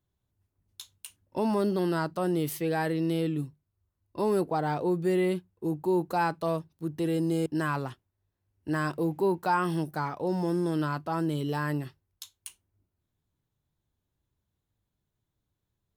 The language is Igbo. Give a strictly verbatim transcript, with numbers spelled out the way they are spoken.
ụmụ nnụnụ atọ na-efegharị n'elu. O nwekwara obere okooko atọ putere n'ala. Na okooko ahụ ka ụmụ nnụnụ atọ na-ele anya.